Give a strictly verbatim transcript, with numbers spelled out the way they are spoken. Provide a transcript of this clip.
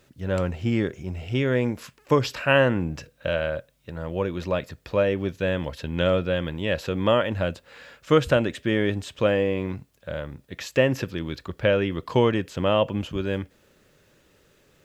you know, and hear in hearing firsthand, uh, you know, what it was like to play with them or to know them. And yeah, so Martin had firsthand experience playing um, extensively with Grappelli, recorded some albums with him.